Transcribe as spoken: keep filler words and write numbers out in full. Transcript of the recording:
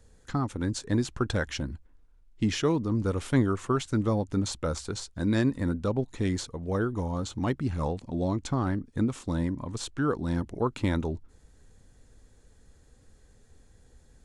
confidence in its protection. He showed them that a finger first enveloped in asbestos and then in a double case of wire gauze might be held a long time in the flame of a spirit lamp or candle.